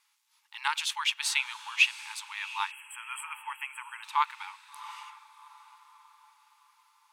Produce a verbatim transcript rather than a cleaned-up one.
And not just worship as singing, but worship as a way of life. So those are the four things that we're going to talk about.